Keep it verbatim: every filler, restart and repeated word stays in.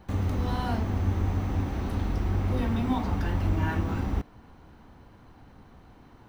ว่ากูยังไม่เหมาะกับการแต่งงานว่ะ